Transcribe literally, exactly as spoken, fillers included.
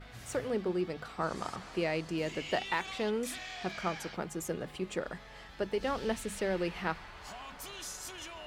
certainly believe in karma, the idea that the actions have consequences in the future, but they don't necessarily have